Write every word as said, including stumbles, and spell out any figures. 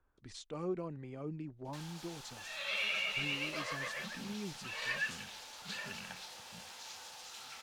bestowed on me only one daughter, who is as beautiful